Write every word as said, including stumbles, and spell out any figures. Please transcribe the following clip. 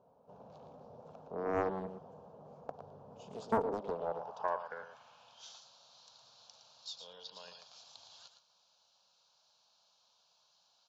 Um, she's not really doing a lot at the top here. So there's my